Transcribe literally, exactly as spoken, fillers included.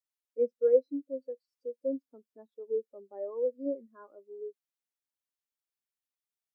The inspiration for such systems comes naturally from biology and how evolution works.